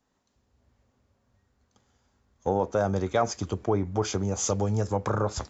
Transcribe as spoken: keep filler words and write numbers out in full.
о ты американский тупой и больше меня с собой нет вопросов